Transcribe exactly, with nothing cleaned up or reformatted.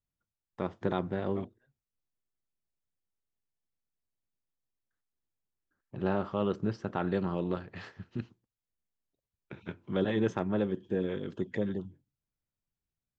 تعرف تلعب بيها أوي؟ لا خالص، نفسي أتعلمها والله. بلاقي ناس عمالة بت... بتتكلم.